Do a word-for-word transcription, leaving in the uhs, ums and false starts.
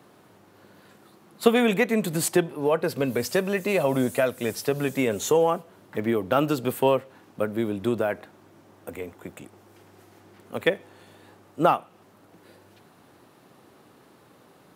So we will get into the what is meant by stability, how do you calculate stability, and so on. Maybe you've done this before, but we will do that again quickly. Okay? Now,